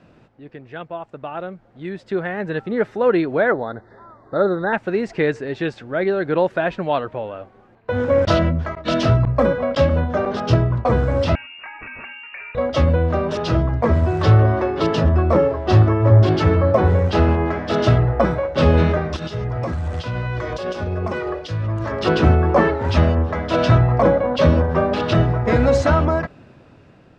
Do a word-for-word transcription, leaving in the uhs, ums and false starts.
You can jump off the bottom, use two hands, and if you need a floaty, wear one. But other than that, for these kids, it's just regular, good old-fashioned water polo.